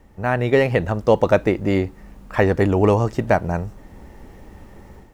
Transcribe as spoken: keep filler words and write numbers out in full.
หน้านี้ก็ยังเห็นทำตัวปกติดีใครจะไปรู้เลยว่าเขาคิดแบบนั้น